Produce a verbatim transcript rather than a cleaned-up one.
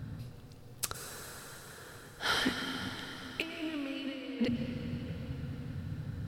Animated.